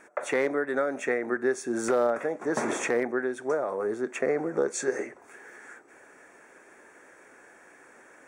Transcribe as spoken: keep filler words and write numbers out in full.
chambered and unchambered. This is, uh, I think this is chambered as well. Is it chambered? Let's see.